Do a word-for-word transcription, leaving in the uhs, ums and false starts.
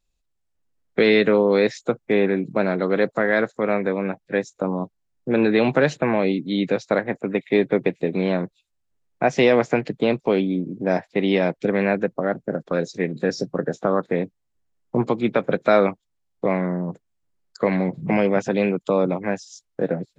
pero estos que, bueno, logré pagar fueron de unos préstamos, bueno, de un préstamo y, y dos tarjetas de crédito que tenían hace ya bastante tiempo y las quería terminar de pagar para poder salir de eso porque estaba que un poquito apretado con cómo, cómo iba saliendo todos los meses, pero